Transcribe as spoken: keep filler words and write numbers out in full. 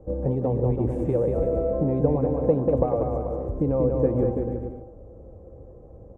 and you don't really feel it. You know, you don't want to think about, you know, the, your